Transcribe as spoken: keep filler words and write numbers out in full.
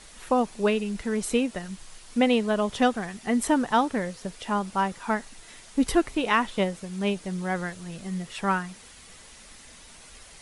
folk waiting to receive them, many little children, and some elders of childlike heart, who took the ashes and laid them reverently in the shrine.